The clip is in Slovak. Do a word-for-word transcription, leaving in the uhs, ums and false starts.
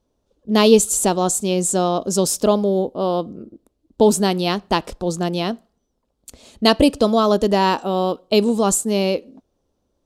najesť sa vlastne zo, zo stromu poznania, tak poznania. Napriek tomu ale teda Evu vlastne